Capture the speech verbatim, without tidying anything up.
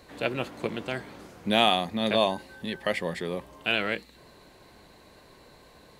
Do I have enough equipment there? No, not okay. at all. You need a pressure washer, though. I know, right?